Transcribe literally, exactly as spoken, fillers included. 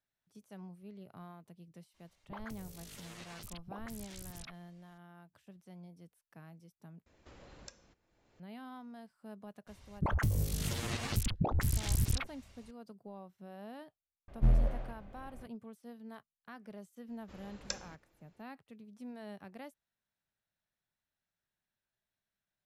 Rodzice mówili o takich doświadczeniach właśnie z reagowaniem, e, na krzywdzenie dziecka gdzieś tam znajomych. Była taka sytuacja, to to, co im przychodziło do głowy, to właśnie taka bardzo impulsywna, agresywna wręcz reakcja, tak? Czyli widzimy agresję